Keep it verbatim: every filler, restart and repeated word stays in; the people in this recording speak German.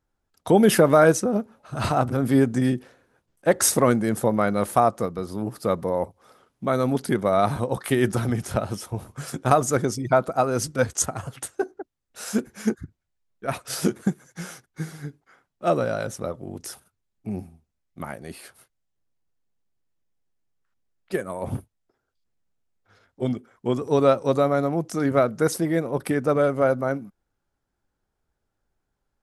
Komischerweise haben wir die Ex-Freundin von meiner Vater besucht, aber meine Mutti war okay damit. Also, Hauptsache, sie hat alles bezahlt. Ja. Aber ja, es war gut. Hm, meine ich. Genau. Und, oder, oder, oder meine Mutter, die war deswegen okay dabei, weil mein